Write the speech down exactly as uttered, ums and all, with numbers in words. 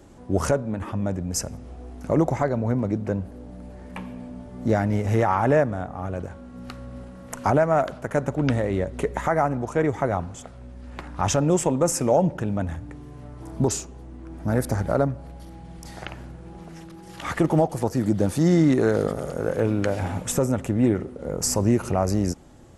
وخد من حماد بن سلمة. اقول لكم حاجه مهمه جدا، يعني هي علامه على ده، علامه تكاد تكون نهائيه، حاجه عن البخاري وحاجه عن مسلم عشان نوصل بس لعمق المنهج. بصوا احنا هنفتح القلم، هحكي لكم موقف لطيف جدا. في استاذنا الكبير الصديق العزيز